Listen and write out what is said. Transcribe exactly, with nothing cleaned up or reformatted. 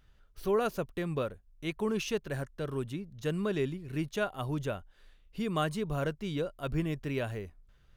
सोळा सप्टेंबर एकोणीसशे त्र्याहत्तर रोजी जन्मलेली रिचा आहुजा ही माजी भारतीय अभिनेत्री आहे.